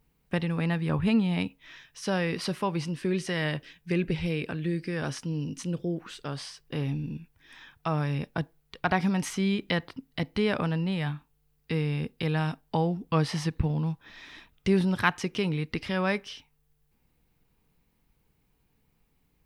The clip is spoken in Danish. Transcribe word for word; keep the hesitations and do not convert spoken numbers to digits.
hvad det nu ender, vi er afhængige af, så, så får vi sådan en følelse af velbehag og lykke og sådan, sådan ros også. Øhm, og, og, og der kan man sige, at, at det at onanere, øh, eller og også se porno, det er jo sådan ret tilgængeligt. Det kræver ikke